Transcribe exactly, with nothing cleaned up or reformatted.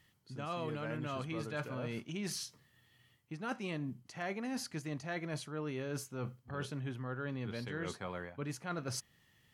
No, he no, no, no. He's definitely death? he's he's not the antagonist because the antagonist really is the person who's murdering the, the Avengers. Serial killer, yeah. But he's kind of the